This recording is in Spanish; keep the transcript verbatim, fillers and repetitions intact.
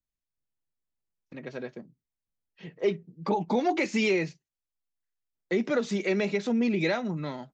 Tiene que ser este. Ey, co- ¿cómo que sí es? Ey, pero si M G son miligramos, ¿no?